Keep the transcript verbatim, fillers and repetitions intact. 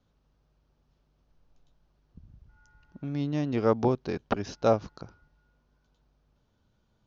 у меня не работает приставка